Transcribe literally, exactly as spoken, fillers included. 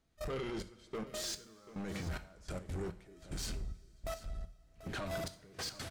Predators don't sit around making hats out of rib cages. We conquered space.